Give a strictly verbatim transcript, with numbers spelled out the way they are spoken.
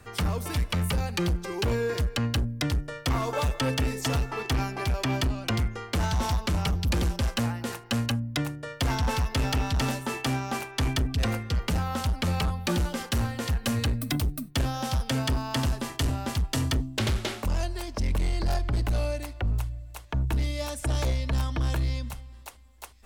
chausikisa nichowe awapetisa kutangana wahora tanga mfana tanga sika tanga mfana kanyane tanga sika mane chikile pitori niya saina marimu